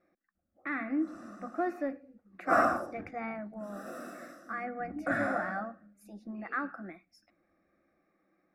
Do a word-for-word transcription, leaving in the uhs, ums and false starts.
And because the tribes declare war, I went to the well seeking the alchemist.